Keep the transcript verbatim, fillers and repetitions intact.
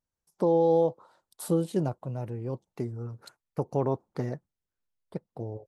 と通じなくなるよっていうところって結構